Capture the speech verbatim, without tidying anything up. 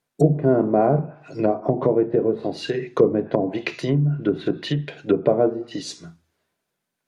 Aucun mâle n'a encore été recensé comme étant victime de ce type de parasitisme.